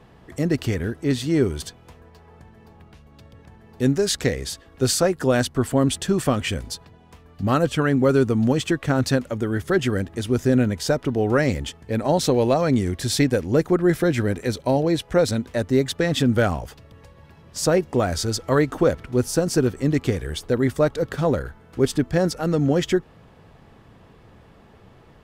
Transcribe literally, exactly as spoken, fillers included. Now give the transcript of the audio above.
indicator is used. In this case, the sight glass performs two functions: monitoring whether the moisture content of the refrigerant is within an acceptable range, and also allowing you to see that liquid refrigerant is always present at the expansion valve. Sight glasses are equipped with sensitive indicators that reflect a color, which depends on the moisture